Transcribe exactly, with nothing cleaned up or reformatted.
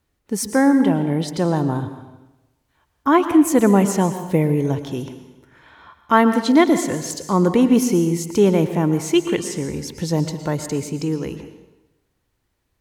The sperm donor's dilemma. I consider myself very lucky. I'm the geneticist on the B B C's D N A Family Secrets series presented by Stacey Dooley.